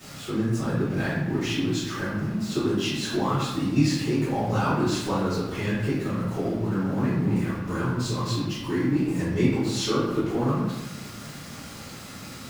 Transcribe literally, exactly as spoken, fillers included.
So inside the bag where she was trembling, so that she squashed the yeast cake all out as flat as a pancake on a cold winter morning. We have brown sausage gravy and maple syrup to pour on it.